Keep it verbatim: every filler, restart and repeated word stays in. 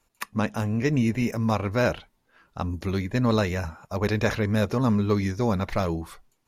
Mae angen iddi ymarfer am flwyddyn o leia a wedyn dechrau meddwl am lwyddo yn y prawf.